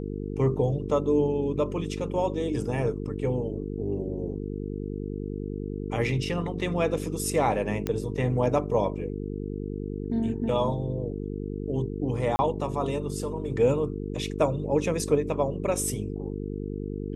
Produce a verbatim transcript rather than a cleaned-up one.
por conta do, da política atual deles, né? Porque o, o, a Argentina não tem moeda fiduciária, né? Então eles não têm moeda própria. Uhum. Então o, o real tá valendo, se eu não me engano, acho que tá um, a última vez que eu olhei tava um para cinco.